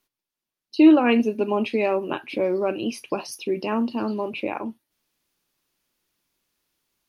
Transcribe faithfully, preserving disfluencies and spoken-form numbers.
Two lines of the Montreal Metro run east-west through downtown Montreal.